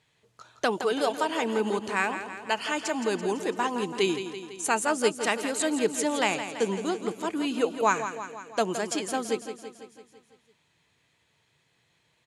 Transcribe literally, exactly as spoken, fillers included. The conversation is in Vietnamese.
Tổng khối lượng phát hành mười một tháng đạt hai trăm mười bốn phẩy ba nghìn tỷ. Sàn giao dịch trái phiếu doanh nghiệp riêng lẻ từng bước được phát huy hiệu quả. Tổng giá trị giao dịch